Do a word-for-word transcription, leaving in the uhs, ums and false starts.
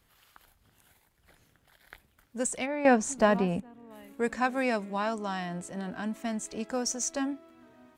This area of study, recovery of wild lions in an unfenced ecosystem,